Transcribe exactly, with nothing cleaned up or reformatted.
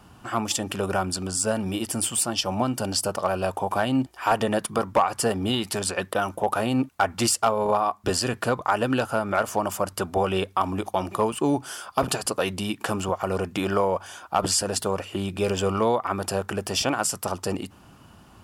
خمسة كيلوغرام زمزان مئة وستة وثمانين نستطقلل كوكايين حد نطب أربعة مليلتر زعقان كوكايين أديس أبابا بزركب عالم لخا معرفو نفرت بولي أمليقهم كوزو أب تحت قيدي كمزو على ردي له أبز سلسة ورحي غير زولو عمتا كلتشن عسى تغلتن